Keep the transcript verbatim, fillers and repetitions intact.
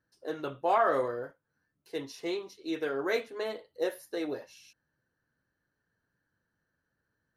and the borrower can change either arrangement if they wish.